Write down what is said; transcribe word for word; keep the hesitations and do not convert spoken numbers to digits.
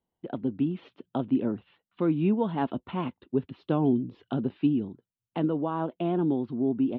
of the beasts of the earth. For you will have a pact with the stones of the field, and the wild animals will be